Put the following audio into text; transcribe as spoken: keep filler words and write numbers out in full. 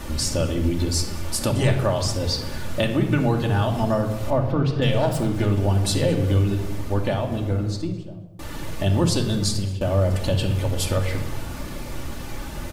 study. We just stumbled yeah. across this. And we've been working out. On our, our first day off, we would go to the Y M C A. We'd go to the workout and then go to the steam shower. And we're sitting in the steam shower after catching a couple structure